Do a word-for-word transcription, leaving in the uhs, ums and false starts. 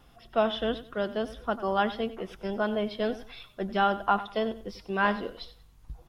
Exposures produce pathologic skin conditions without often skin issues.